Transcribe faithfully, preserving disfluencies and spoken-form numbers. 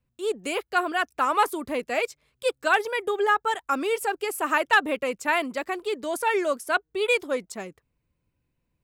ई देखि कऽ हमरा तामस उठैत अछि कि कर्जमे डूबला पर अमीरसभकेँ सहायता भेटैत छनि जखन कि दोसर लोकसभ पीड़ित होइत छथि।